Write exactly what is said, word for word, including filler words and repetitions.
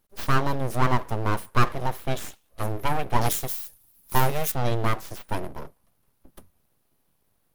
Salmon is one of the most popular fish and very delicious, though usually not sustainable.